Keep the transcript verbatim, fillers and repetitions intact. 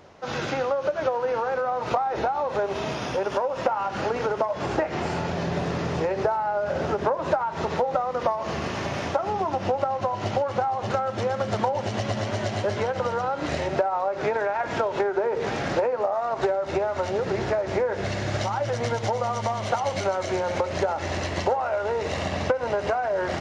You see a little bit ago, leaving right around five thousand. In the pro stocks, leaving about six. And uh, the pro stocks will pull down about, some of them will pull down about four thousand R P M at the most at the end of the run. And uh, like the internationals here, they they love the R P M. And you, these guys here, I didn't even pull down about one thousand R P M, but uh, boy, are they spinning the tires.